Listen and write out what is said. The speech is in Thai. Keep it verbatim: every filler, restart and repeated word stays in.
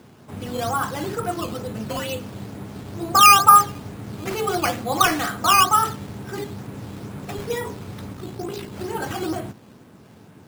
ปีแล้วอะแล้วนี่คือไปคุยกับคนอื่นเป็นปีมึงบ้าปะไม่ใช่มึงหมายถึงว่ามันอะบ้าปะคือไอ้เนี่ยกูไม่กูไม่รู้หรอกถ้ามึง